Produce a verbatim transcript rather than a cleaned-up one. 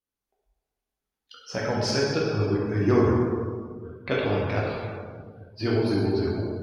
cinquante-sept rue Yolle, quatre-vingt-quatre, zéro zéro zéro